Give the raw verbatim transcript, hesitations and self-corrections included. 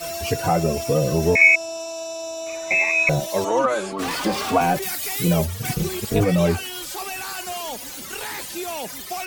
Chicago for Aurora. Uh, Aurora is just flat, you know, Illinois.